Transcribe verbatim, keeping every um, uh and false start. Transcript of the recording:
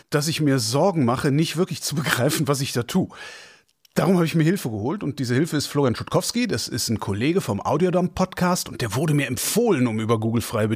dass ich mir Sorgen mache, nicht wirklich zu begreifen, was ich da tue. Darum habe ich mir Hilfe geholt und diese Hilfe ist Florian Schutkowski. Das ist ein Kollege vom Audiodom-Podcast und der wurde mir empfohlen, um über Google Freie